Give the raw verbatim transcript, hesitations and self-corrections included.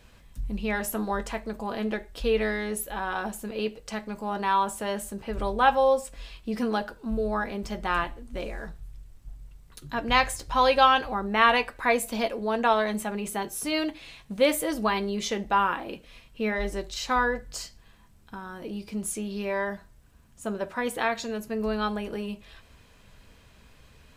And here are some more technical indicators, uh, some A P E technical analysis, some pivotal levels. You can look more into that there. Up next, Polygon or Matic, price to hit one dollar and seventy cents soon. This is when you should buy. Here is a chart uh, that you can see here, some of the price action that's been going on lately.